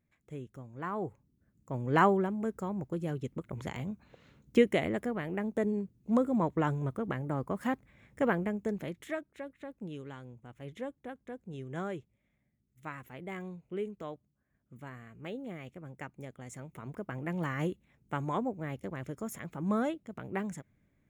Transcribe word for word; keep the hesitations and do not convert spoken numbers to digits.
thì còn lâu, còn lâu lắm mới có một cái giao dịch bất động sản. Chưa kể là các bạn đăng tin mới có một lần mà các bạn đòi có khách. Các bạn đăng tin phải rất rất rất nhiều lần và phải rất rất rất nhiều nơi. Và phải đăng liên tục. Và mấy ngày các bạn cập nhật lại sản phẩm các bạn đăng lại. Và mỗi một ngày các bạn phải có sản phẩm mới các bạn đăng.